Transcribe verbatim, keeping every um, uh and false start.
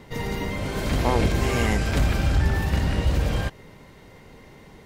Oh man.